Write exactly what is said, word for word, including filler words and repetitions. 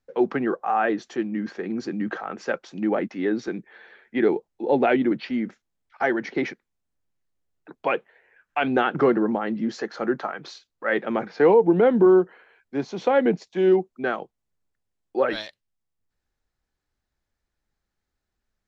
open your eyes to new things and new concepts and new ideas, and, you know, allow you to achieve higher education. But I'm not going to remind you six hundred times, right? I'm not going to say, oh, remember, this assignment's due. No. Like, right.